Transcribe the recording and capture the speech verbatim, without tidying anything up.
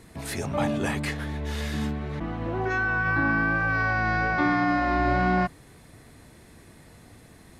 Feel my leg.